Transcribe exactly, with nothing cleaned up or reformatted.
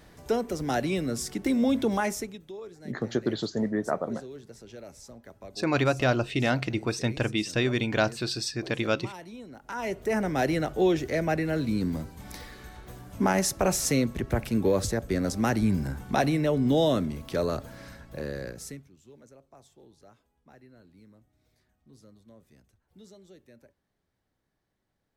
tantas marinas che tem muito mais seguidores na il concetto di sostenibilità per me. Siamo arrivati alla fine anche di questa intervista. Io vi ringrazio se siete arrivati. Marina, a eterna Marina hoje é Marina Lima. Mas para sempre, para quem gosta, é apenas Marina. Marina é o nome que ela é, sempre usou, mas ela passou a usar Marina Lima nos anos noventa. Nos anos oitenta